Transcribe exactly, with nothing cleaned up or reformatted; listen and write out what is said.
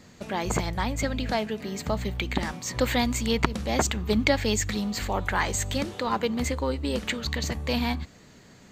Price है nine seventy five rupees for fifty grams. तो friends ये थे best winter face creams for dry skin. तो आप इनमें से कोई भी एक चूज़ कर सकते हैं।